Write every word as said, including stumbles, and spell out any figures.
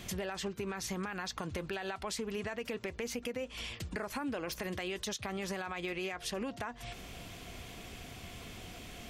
de las últimas semanas contemplan la posibilidad de que el P P se quede rozando los treinta y ocho escaños de la mayoría absoluta